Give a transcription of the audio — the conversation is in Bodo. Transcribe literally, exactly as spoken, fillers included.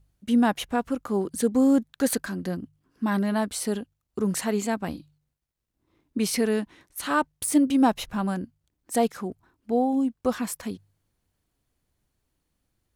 बिमा बिफाफोरखौ जोबोद गोसोखांदों मानोना बिसोर रुंसारि जाबाय। बिसोरो साबसिन बिमा बिफामोन जायखौ बयबो हास्थायो।